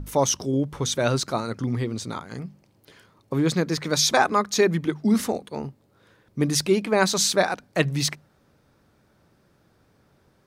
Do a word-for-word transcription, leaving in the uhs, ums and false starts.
for at skrue på sværhedsgraden af Gloomhaven-scenarier, ikke? Og vi var sådan, at det skal være svært nok til, at vi bliver udfordret, men det skal ikke være så svært, at vi skal